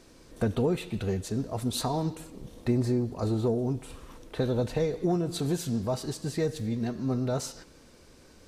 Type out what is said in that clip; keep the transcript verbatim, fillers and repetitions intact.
da durchgedreht sind auf einen Sound, den sie, also so und hey, ohne zu wissen, was ist es jetzt, wie nennt man das.